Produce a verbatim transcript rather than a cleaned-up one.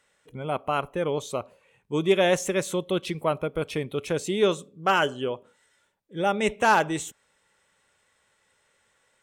nella parte rossa vuol dire essere sotto il cinquanta per cento, cioè se io sbaglio la metà dei